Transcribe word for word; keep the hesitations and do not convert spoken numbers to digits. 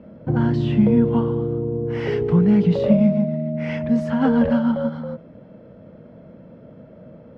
아쉬워 보내기 싫은 사람